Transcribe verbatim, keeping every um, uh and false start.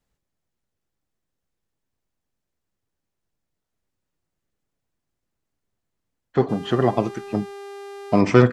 شكرا شكرا لحضرتك. أنا مش فاكر